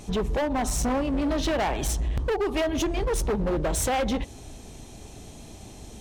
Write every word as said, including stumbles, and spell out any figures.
de formação em Minas Gerais. O governo de Minas, por meio da sede,